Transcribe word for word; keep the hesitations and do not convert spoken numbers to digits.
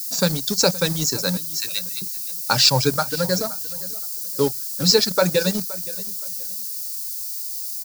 famille, toute sa famille, ses amis, c'est l'aîné, a changé de marque de magasin. Donc, même si je n'achète pas le galvanique,